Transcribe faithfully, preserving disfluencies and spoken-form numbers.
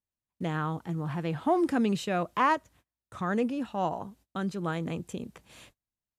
now, and we'll have a homecoming show at Carnegie Hall on July nineteenth.